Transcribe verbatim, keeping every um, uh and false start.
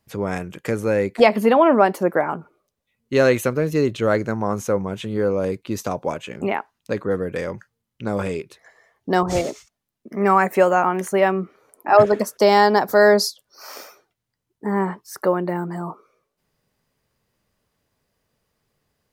to end because like yeah, because they don't want to run to the ground. Yeah, like sometimes you drag them on so much, and you're like you stop watching. Yeah, like Riverdale. No hate. No hate. No, I feel that honestly. I'm. I was like a stan at first. Ah, it's going downhill.